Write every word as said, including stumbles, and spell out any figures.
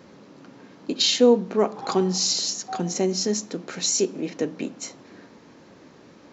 It showed broad cons consensus to proceed with the bid.